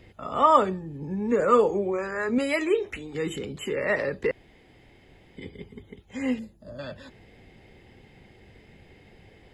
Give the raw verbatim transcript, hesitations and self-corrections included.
Oh, não, é meia limpinha, gente. É...